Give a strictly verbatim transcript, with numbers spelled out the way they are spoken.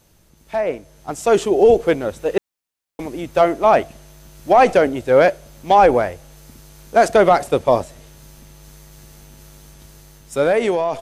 pain, and social awkwardness that is something that you don't like. Why don't you do it my way? Let's go back to the party. So there you are.